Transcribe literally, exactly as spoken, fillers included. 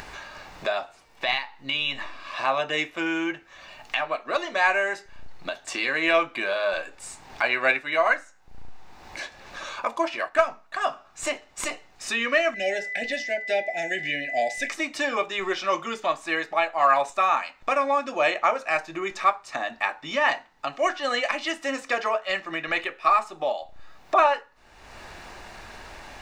the fattening holiday food, and what really matters, material goods. Are you ready for yours? Of course you are. Come, come, sit, sit. So you may have noticed I just wrapped up on reviewing all sixty-two of the original Goosebumps series by R L Stine. But along the way, I was asked to do a top ten at the end. Unfortunately, I just didn't schedule it in for me to make it possible. But